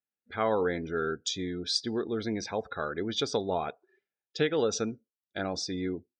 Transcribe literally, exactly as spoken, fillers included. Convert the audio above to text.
Power Ranger to Stuart losing his health card. It was just a lot. Take a listen, and I'll see you